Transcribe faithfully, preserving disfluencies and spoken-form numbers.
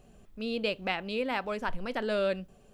มีเด็กแบบนี้แหละบริษัทถึงไม่เจริญ